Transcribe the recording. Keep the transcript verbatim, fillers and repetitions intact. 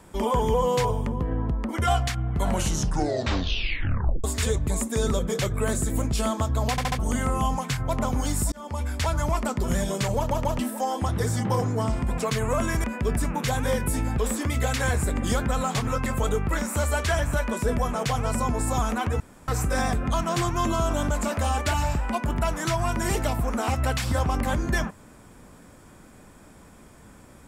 Oh, what up? How much is gold? Those chickens still a bit aggressive and charm. I can want to hear on my what I'm with you, man. When I want to hell, no what what what you form, is it bomb one? Picture me rolling it, go tipu ganetti, go see me ganese. Yotala, I'm looking for the princess. I dance, cause they wanna wanna some son. I didn't understand. Oh no no no no, I'm not a gada. I put on the low and nigga for na kachia makandem.